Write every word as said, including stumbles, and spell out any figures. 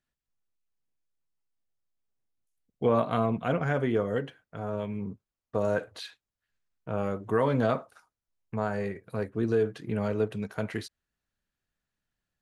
Well, um, I don't have a yard, um, but uh, growing up, my like we lived, you know, I lived in the countryside.